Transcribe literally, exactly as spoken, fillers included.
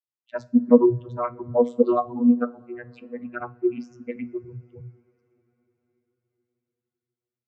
Ciascun prodotto sarà composto da un'unica combinazione di caratteristiche di prodotto.